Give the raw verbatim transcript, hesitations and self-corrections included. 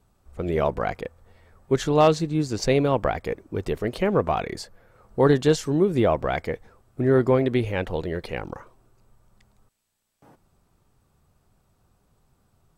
from the L bracket, which allows you to use the same L bracket with different camera bodies, or to just remove the L bracket when you are going to be hand holding your camera.